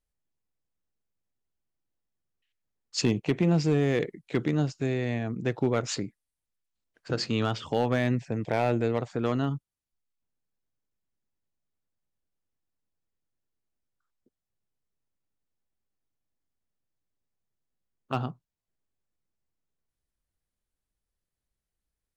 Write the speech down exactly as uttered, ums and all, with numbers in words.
Sí, ¿qué opinas de, qué opinas de, de Cubarsí? O sea, si más joven, central del Barcelona. Ajá.